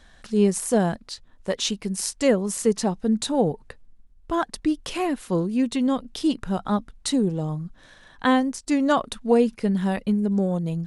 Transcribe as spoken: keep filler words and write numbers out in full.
assert that she can still sit up and talk. But be careful you do not keep her up too long, and do not waken her in the morning,